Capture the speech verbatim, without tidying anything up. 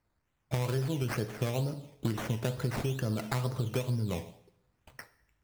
En raison de cette forme, ils sont appréciés comme arbres d'ornement.